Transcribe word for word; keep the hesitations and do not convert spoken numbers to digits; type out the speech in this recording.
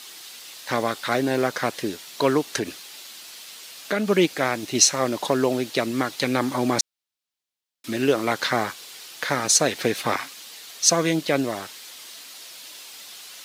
ถ้าว่าขายในราคาถูกก็ลุกขึ้นการบริการที่ชาวนครหลวงเวียงจันทน์มักจะนำเอามาเป็นเรื่องราคาค่าใช้ไฟฟ้าชาวเวียงจันทน์ว่า